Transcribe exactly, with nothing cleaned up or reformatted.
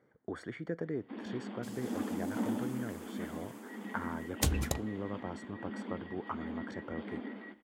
Uslyšíte tedy tři skladby od Jana Antonína Jussiho a Jakubičku Mílova pásma pak skladbu Anonyma Křepelky.